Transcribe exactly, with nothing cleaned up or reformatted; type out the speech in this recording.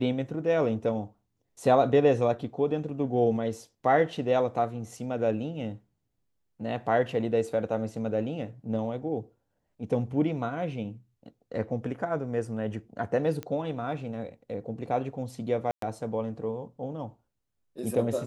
perímetro dela. Então, se ela, beleza, ela quicou dentro do gol, mas parte dela estava em cima da linha, né? Parte ali da esfera estava em cima da linha, não é gol. Então, por imagem, é complicado mesmo, né? De, até mesmo com a imagem, né? É complicado de conseguir avaliar se a bola entrou ou não. Então, esse